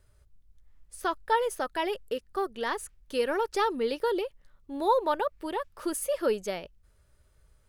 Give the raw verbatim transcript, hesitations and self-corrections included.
ସକାଳେ ସକାଳେ ଏକ ଗ୍ଲାସ୍ କେରଳ ଚା' ମିଳିଗଲେ ମୋ ମନ ପୂରା ଖୁସି ହୋଇଯାଏ।